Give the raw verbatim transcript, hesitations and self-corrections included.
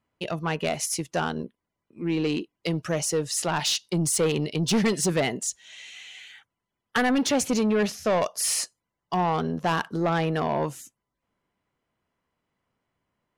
of my guests who've done really impressive slash insane endurance events. And I'm interested in your thoughts on that line of